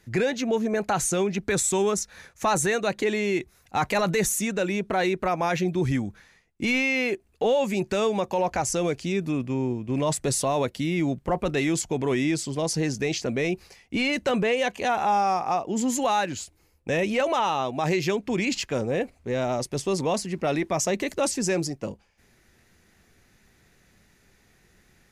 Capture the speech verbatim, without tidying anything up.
grande movimentação de pessoas fazendo aquele, aquela descida ali para ir para a margem do rio. E houve então uma colocação aqui do, do, do nosso pessoal aqui, o próprio Adeilson cobrou isso, os nossos residentes também, e também a, a, a, os usuários, né? E é uma, uma região turística, né? As pessoas gostam de ir para ali passar. E o que, é que nós fizemos então?